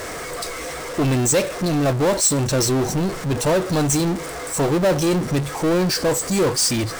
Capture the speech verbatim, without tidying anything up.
Um Insekten im Labor zu untersuchen, betäubt man sie vorübergehend mit Kohlenstoffdioxid.